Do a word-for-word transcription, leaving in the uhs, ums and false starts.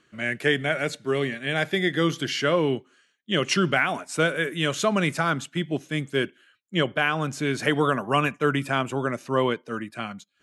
Man, Caden, that, that's brilliant. And I think it goes to show, you know, true balance. That, you know, so many times people think that, you know, balance is, hey, we're going to run it thirty times, we're going to throw it thirty times.